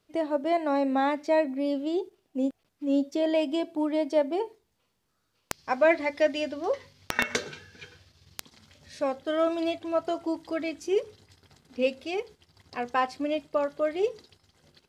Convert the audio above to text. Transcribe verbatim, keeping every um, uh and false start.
দিতে হবে, নয় মাছ আর গ্রেভি নিচে লেগে পুড়ে যাবে। আবার ঢাকা দিয়ে দেবো। সতেরো মিনিট মতো কুক করেছি ঢেকে, আর পাঁচ মিনিট পর পরই